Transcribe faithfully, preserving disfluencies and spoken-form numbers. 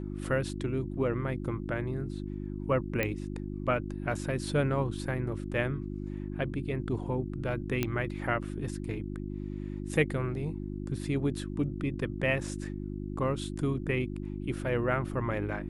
first to look where my companions were placed, but as I saw no sign of them, I began to hope that they might have escaped. Secondly, to see which would be the best course to take if I ran for my life.